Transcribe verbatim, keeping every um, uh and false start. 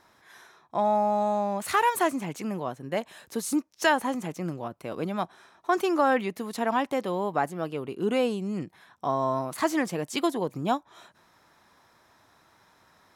어, 사람 사진 잘 찍는 것 같은데? 저 진짜 사진 잘 찍는 것 같아요. 왜냐면 헌팅걸 유튜브 촬영할 때도 마지막에 우리 의뢰인 어, 사진을 제가 찍어주거든요.